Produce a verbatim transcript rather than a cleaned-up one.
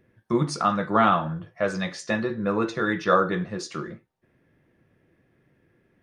Boots on the Ground has an extended military jargon history.